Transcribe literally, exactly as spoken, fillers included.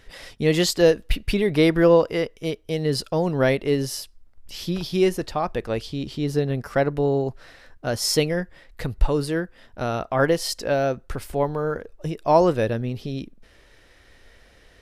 You know, just uh, P Peter Gabriel I I in his own right is he he is a topic. Like he he is an incredible uh, singer, composer, uh, artist, uh, performer, he, all of it. I mean, he